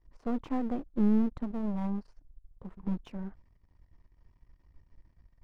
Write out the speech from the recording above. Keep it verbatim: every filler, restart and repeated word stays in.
Such are the immutable laws of nature.